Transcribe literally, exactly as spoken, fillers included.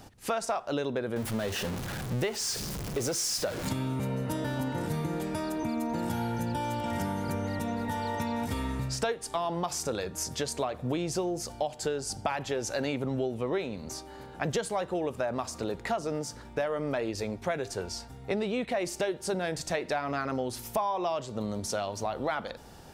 First up, a little bit of information. This is a stoat. Stoats are mustelids, just like weasels, otters, badgers, and even wolverines. And just like all of their mustelid cousins, they're amazing predators. In the U K, stoats are known to take down animals far larger than themselves, like rabbit.